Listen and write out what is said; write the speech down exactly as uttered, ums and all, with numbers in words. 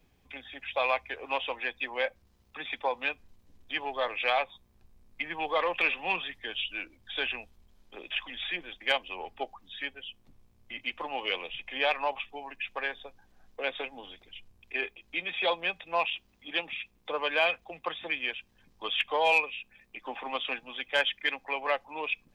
O princípio está lá que o nosso objetivo é, principalmente, divulgar o jazz e divulgar outras músicas que sejam desconhecidas, digamos, ou pouco conhecidas, e, e promovê-las, e criar novos públicos para, essa, para essas músicas. E, inicialmente, nós iremos trabalhar com parcerias com as escolas e com formações musicais que queiram colaborar connosco.